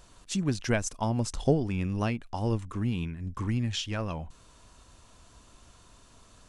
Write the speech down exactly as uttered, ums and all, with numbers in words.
She was dressed almost wholly in light olive green and greenish yellow.